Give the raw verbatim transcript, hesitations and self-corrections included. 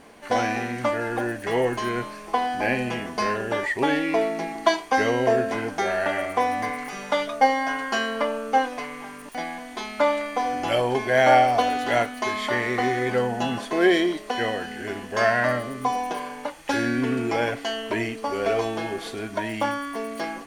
Claimed her, Georgia, named her sweet Georgia Brown. No gal has got the shade on sweet Georgia Brown. Two left feet, but oh, so neat.